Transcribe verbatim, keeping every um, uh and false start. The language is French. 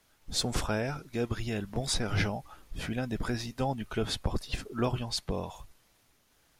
Son frère, Gabriel Bonsergent, fut l'un des présidents du club sportif Lorient Sport.